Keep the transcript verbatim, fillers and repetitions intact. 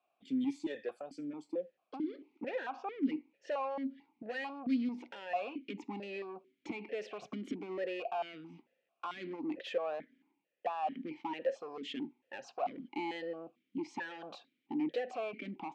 Can you see a difference in those two? Mm-hmm. Yeah, absolutely. So when we use I, it's when you take this responsibility of, I will make sure that we find a solution as well. And you sound energetic and